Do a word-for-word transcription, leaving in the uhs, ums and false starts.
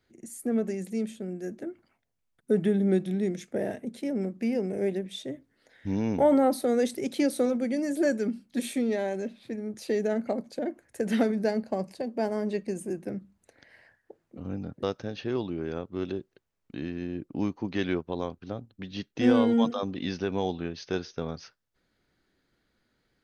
Sinemada izleyeyim şunu dedim. Ödüllü ödüllüymüş bayağı. İki yıl mı bir yıl mı öyle bir şey. Hmm. Ondan sonra işte iki yıl sonra bugün izledim. Düşün yani. Film şeyden kalkacak. Tedaviden kalkacak. Ben ancak izledim. Aynen. Zaten şey oluyor ya böyle e, uyku geliyor falan filan. Bir ciddiye Hmm. almadan bir izleme oluyor ister istemez.